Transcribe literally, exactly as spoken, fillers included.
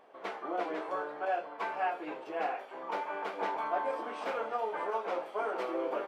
When we first met Happy Jack, I guess we should have known from the first he was a